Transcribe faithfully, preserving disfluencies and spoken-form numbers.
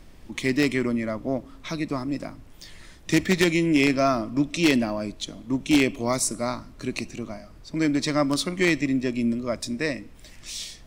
계대 결혼이라고 하기도 합니다. 대표적인 예가 룻기에 나와 있죠. 룻기에 보아스가 그렇게 들어가요. 성도님들, 제가 한번 설교해 드린 적이 있는 것 같은데